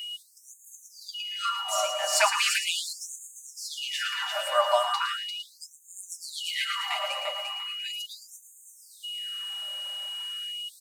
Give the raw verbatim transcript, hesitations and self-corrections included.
So we've been for a long time. I think I think